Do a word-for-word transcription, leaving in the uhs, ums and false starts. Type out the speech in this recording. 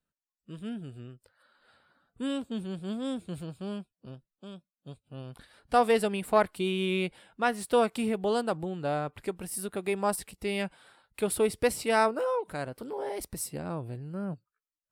Talvez eu me enforque, mas estou aqui rebolando a bunda, porque eu preciso que alguém mostre que tenha, que eu sou especial. Não, cara, tu não é especial, velho, não.